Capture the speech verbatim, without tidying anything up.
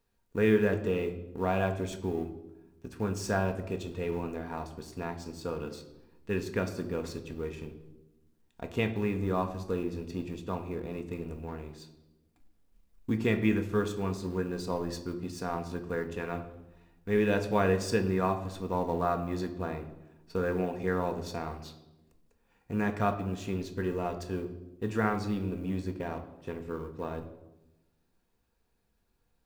Later that day, right after school, the twins sat at the kitchen table in their house with snacks and sodas. They discussed the ghost situation. I can't believe the office ladies and teachers don't hear anything in the mornings. We can't be the first ones to witness all these spooky sounds, declared Jenna. Maybe that's why they sit in the office with all the loud music playing, so they won't hear all the sounds. And that copy machine is pretty loud too. It drowns even the music out, Jennifer replied.